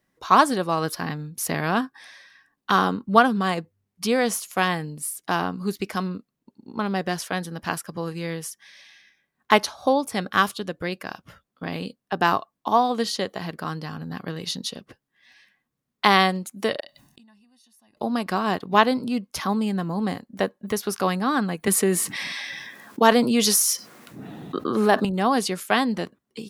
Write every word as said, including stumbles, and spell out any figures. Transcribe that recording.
positive all the time, Sarah. Um, one of my dearest friends, um, who's become one of my best friends in the past couple of years, I told him after the breakup, right, about all the shit that had gone down in that relationship. And the, you know, he was just like, oh my God, why didn't you tell me in the moment that this was going on? Like, this is, why didn't you just let me know as your friend that